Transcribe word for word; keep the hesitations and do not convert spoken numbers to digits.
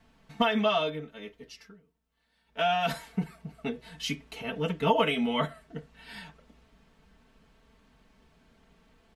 my mug, and it, it's true. Uh, she can't let it go anymore.